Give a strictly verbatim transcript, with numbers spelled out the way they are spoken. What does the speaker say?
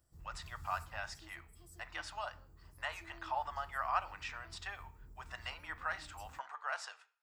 What's in your podcast queue? And guess what? Now you can call them on your auto insurance too with the Name Your Price tool from Progressive.